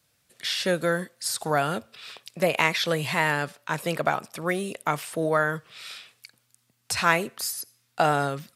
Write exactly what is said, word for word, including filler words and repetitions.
sugar scrub. They actually have, I think, about three or four types of